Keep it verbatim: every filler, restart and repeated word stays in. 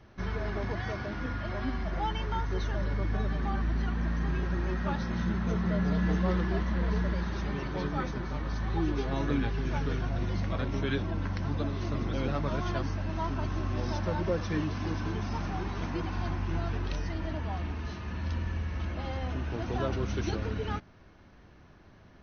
Örneğin ben size şöyle söyleyeyim. Mimar olacağım. İlk başta şu aldım ya. Araç şöyle buradan ısınır mesela. Hem araç hem işte bu da şey istiyorsunuz. Benim kullandığımız şeylere bağlı. Kontroller boşta şu an.